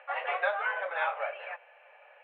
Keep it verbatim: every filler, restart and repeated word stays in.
Nothing's coming out right now.